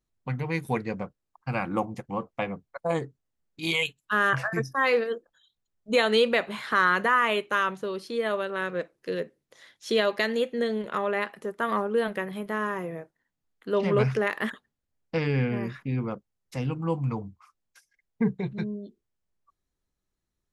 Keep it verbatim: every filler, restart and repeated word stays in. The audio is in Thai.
มันก็ไม่ควรจะแบบขนาดลงจากรถไปแบบเอ้ยเอียงอ่าเออใช่เดี๋ยวนี้แบบหาได้ตามโซเชียลเวลาแบบเกิดเฉี่ยวกันนิดนึงเอาแล้วจะต้องเอาเรื่องกันให้ได้แบบลงใช่ไหมรถแล้วเออใช่ค่ะคือแบบใจร่มๆหนุ่มอืม